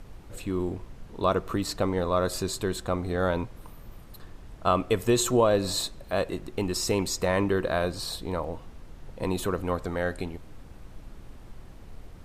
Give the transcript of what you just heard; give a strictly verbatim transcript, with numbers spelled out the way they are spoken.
A few, a lot of priests come here, a lot of sisters come here, and um, if this was at, in the same standard as, you know, any sort of North American